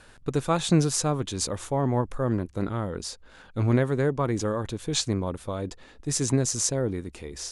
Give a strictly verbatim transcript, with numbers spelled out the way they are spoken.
But the fashions of savages are far more permanent than ours, and whenever their bodies are artificially modified, this is necessarily the case.